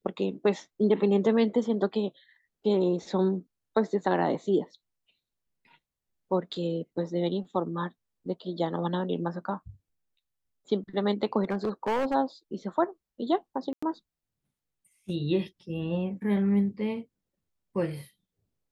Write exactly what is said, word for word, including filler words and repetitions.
porque pues independientemente siento que, que son pues desagradecidas, porque pues deben informar de que ya no van a venir más acá. Simplemente cogieron sus cosas y se fueron, y ya, así más. Sí, es que realmente, pues